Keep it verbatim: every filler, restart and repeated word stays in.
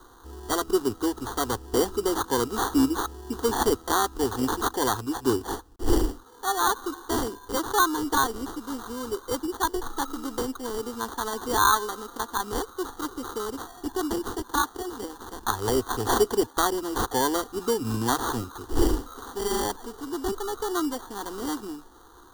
Ela aproveitou que estava perto da escola dos filhos e foi checar a presença escolar dos dois. Olá, tudo bem? Eu sou a mãe da Alice e do Júlio. Eu vim saber se está tudo bem com eles na sala de aula, no tratamento dos professores e também checar a presença. Alexia é secretária na escola e domina o assunto. Certo. Tudo bem? Como é que é o nome da senhora mesmo?